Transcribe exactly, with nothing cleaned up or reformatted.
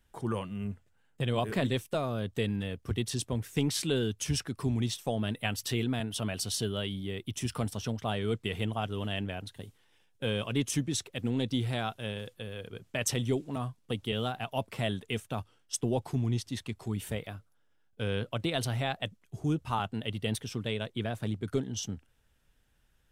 kolonnen. Den er jo opkaldt øh, efter den på det tidspunkt fængslede tyske kommunistformand Ernst Thälmann, som altså sidder i, i tysk koncentrationslejr, i øvrigt bliver henrettet under anden verdenskrig. Øh, og det er typisk, at nogle af de her øh, øh, bataljoner, brigader, er opkaldt efter store kommunistiske koryfæer. Øh, og det er altså her, at hovedparten af de danske soldater, i hvert fald i begyndelsen,